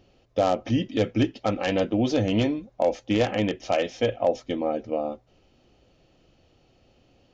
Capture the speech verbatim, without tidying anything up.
Da blieb ihr Blick an einer Dose hängen, auf der eine Pfeife aufgemalt war.